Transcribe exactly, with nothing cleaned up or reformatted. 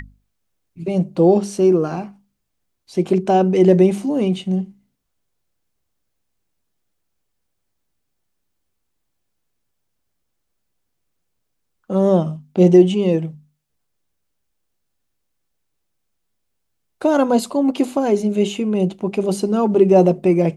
Inventor, sei lá. Sei que ele tá, ele é bem influente, né? Ah, perdeu dinheiro. Cara, mas como que faz investimento? Porque você não é obrigado a pegar